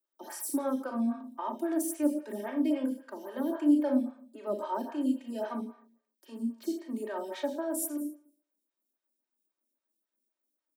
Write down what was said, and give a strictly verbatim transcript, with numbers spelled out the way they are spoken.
अस्माकम् आपणस्य ब्राण्डिङ्ग् कालातीतम् इव भाति इति अहं किञ्चित् निराशः अस्मि।